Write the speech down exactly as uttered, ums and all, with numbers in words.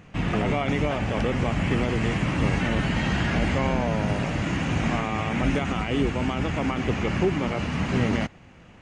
แล้วก็อันนี้ก็จอดรถก่อนทิ้งไว้ตรงนี้แล้วก็มันจะหายอยู่ประมาณสักประมาณเกือบเกือบทุ่มนะครับเนี่ย